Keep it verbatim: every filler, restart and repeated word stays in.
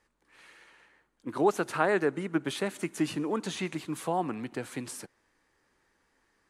Ein großer Teil der Bibel beschäftigt sich in unterschiedlichen Formen mit der Finsternis.